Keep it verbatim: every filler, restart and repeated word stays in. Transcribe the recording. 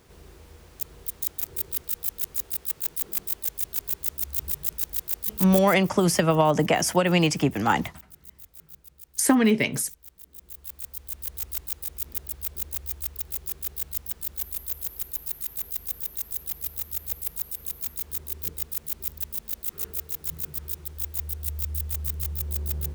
More inclusive of all the guests? What do we need to keep in mind? So many things.